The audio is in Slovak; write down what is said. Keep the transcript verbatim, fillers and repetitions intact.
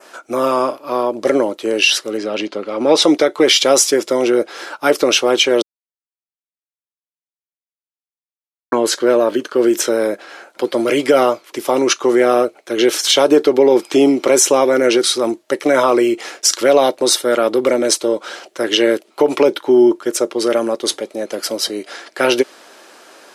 No a, a Brno tiež skvelý zážitok. A mal som takové šťastie v tom, že aj v tom Švajčiarsku skvelá, Vítkovice, potom Riga, tí fanúškovia, takže všade to bolo tým preslávené, že sú tam pekné haly, skvelá atmosféra, dobré mesto, takže kompletku, keď sa pozerám na to spätne, tak som si každý